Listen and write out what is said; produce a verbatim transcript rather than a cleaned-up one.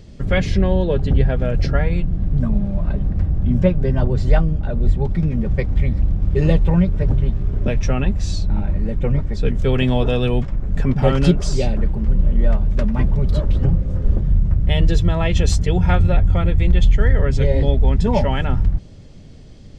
Professional, or did you have a trade? No, I, in fact, when I was young, I was working in the factory, electronic factory. Electronics? Uh, electronic factory. So building all the little components? The chips, yeah, the component, yeah, the microchips, you know. And does Malaysia still have that kind of industry, or is it yeah, more gone to no. China?